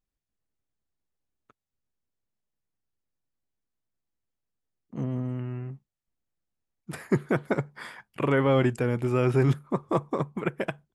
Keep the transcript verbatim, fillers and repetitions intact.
Mm. Re favorita, no te sabes el nombre.